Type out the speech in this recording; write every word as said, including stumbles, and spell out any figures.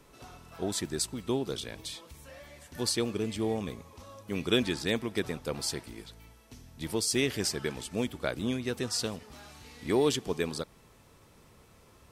ou se descuidou da gente. Você é um grande homem e um grande exemplo que tentamos seguir. De você recebemos muito carinho e atenção. E hoje podemos